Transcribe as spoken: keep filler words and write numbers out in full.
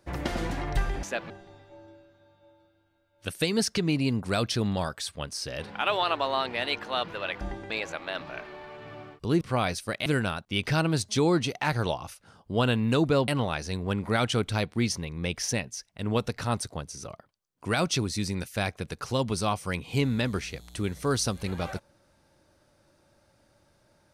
Seven. The famous comedian Groucho Marx once said, "I don't want to belong to any club that would accept me as a member." Believe prize for whether or not the economist George Akerlof won a Nobel analyzing when Groucho-type reasoning makes sense and what the consequences are. Groucho was using the fact that the club was offering him membership to infer something about the